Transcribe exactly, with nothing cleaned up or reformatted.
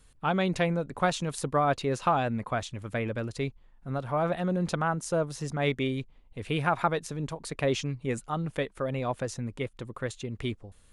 I maintain that the question of sobriety is higher than the question of availability, and that however eminent a man's services may be, if he have habits of intoxication, he is unfit for any office in the gift of a Christian people.